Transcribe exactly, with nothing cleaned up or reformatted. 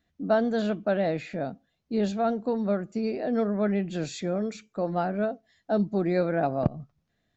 van desaparèixer i es van convertir en urbanitzacions, com ara Empuriabrava.